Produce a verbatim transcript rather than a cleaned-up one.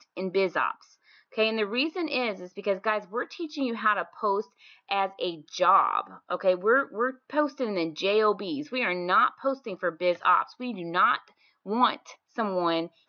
in BizOps. Okay, and the reason is, is because, guys, we're teaching you how to post as a job. Okay, we're, we're posting in J O Bs. We are not posting for BizOps. We do not want someone